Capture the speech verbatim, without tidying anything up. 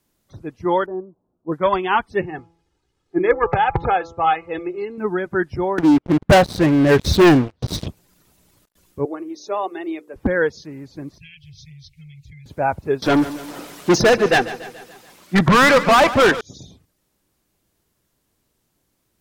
to the Jordan were going out to him. And they were baptized by him in the river Jordan, confessing their sins. But when he saw many of the Pharisees and Sadducees coming to his baptism, he said to them, "You brood of vipers!